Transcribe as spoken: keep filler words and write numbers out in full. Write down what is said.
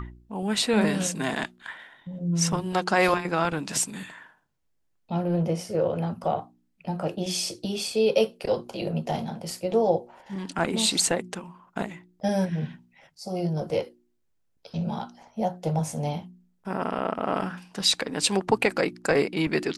面白いですうん。ね。うん。そんな界隈があるんですね。あるんですよ。なんか、なんか イーシー、イーシー 越境っていうみたいなんですけど、うん、まあ、そ アイシー サイト。はい。うん。そういうので今やってますね。ああ、確かに。私もポケカ一回 eBay で